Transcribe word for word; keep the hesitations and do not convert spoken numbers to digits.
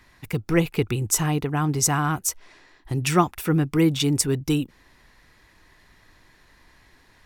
like a brick had been tied around his heart and dropped from a bridge into a deep